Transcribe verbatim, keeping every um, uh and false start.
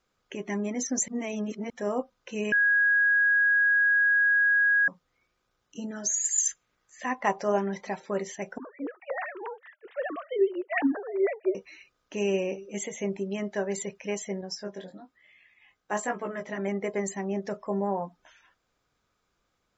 que también es un sentimiento que y nos saca toda nuestra fuerza. Es como si nos quedáramos debilitando, que ese sentimiento a veces crece en nosotros, ¿no? Pasan por nuestra mente pensamientos como